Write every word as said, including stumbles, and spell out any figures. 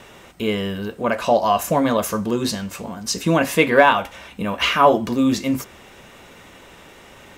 is what I call a formula for blues influence. If you want to figure out, you know, how blues influence